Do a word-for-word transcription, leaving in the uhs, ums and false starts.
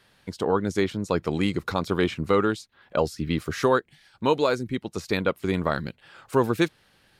Thanks to organizations like the League of Conservation Voters, L C V for short, mobilizing people to stand up for the environment. For over fifty